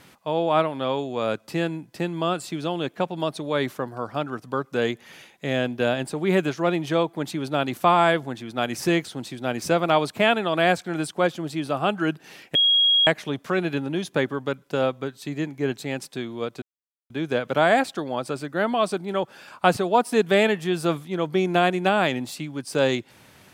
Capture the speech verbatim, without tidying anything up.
oh, I don't know, uh, ten, ten months. She was only a couple months away from her hundredth birthday. And uh, and so we had this running joke when she was ninety-five, when she was ninety-six, when she was ninety-seven. I was counting on asking her this question when she was one hundred, and actually printed in the newspaper, but uh, but she didn't get a chance to uh, to do that. But I asked her once, I said, Grandma, I said, you know, I said, what's the advantages of, you know, being ninety-nine? And she would say,